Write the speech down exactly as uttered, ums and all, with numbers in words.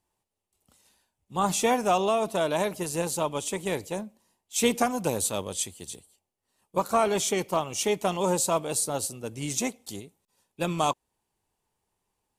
Mahşerde Allahu Teala herkesi hesaba çekerken şeytanı da hesaba çekecek. Ve kâle şeytanu, şeytan o hesap esnasında diyecek ki lemma